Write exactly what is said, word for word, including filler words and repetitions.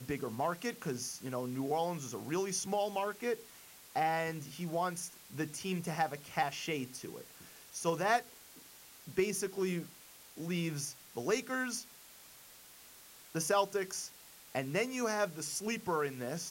bigger market because, you know, New Orleans is a really small market, and he wants the team to have a cachet to it. So that basically leaves the Lakers, the Celtics, and then you have the sleeper in this,